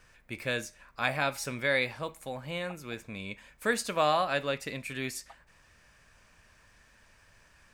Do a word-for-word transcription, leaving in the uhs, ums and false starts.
because I have some very helpful hands with me. First of all, I'd like to introduce